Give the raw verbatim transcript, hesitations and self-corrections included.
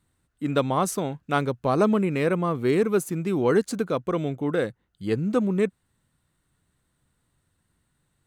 இந்த மாசம் நாங்க பல மணி நேரமா வேர்வ சிந்தி உழைச்சதுக்கு அப்புறமும் கூட எந்த முன்னேற்றமும்